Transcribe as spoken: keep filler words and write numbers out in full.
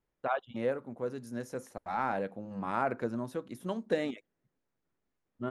Gastar dinheiro com coisa desnecessária, com marcas e não sei o que. Isso não tem,